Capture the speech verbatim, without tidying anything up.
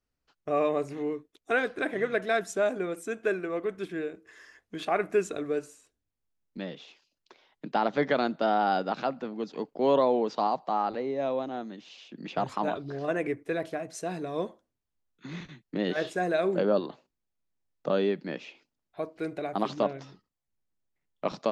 اه مظبوط، انا قلت لك هجيب لك لاعب سهل بس انت اللي ما كنتش مش عارف تسأل بس. ماشي. انت على فكرة انت دخلت في جزء الكورة وصعبت عليا، وانا مش مش بس لا، ما هرحمك. هو انا جبت لك لاعب سهل اهو. لاعب ماشي. سهل طيب قوي. يلا. طيب ماشي. حط انت لاعب انا في اخترت. دماغك. اخترت.